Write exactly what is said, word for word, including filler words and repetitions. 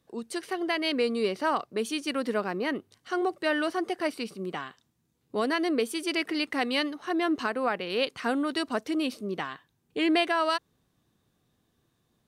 우측 상단의 메뉴에서 메시지로 들어가면 항목별로 선택할 수 있습니다. 원하는 메시지를 클릭하면 화면 바로 아래에 다운로드 버튼이 있습니다. 일 메가와